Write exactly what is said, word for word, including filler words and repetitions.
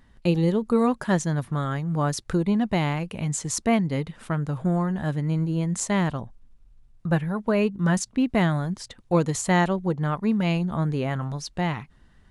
A little girl cousin of mine was put in a bag and suspended from the horn of an Indian saddle. But her weight must be balanced, or the saddle would not remain on the animal's back.